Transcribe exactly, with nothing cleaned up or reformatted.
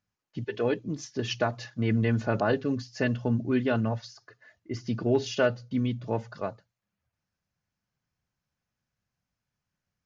Die bedeutendste Stadt neben dem Verwaltungszentrum Uljanowsk ist die Großstadt Dimitrovgrad.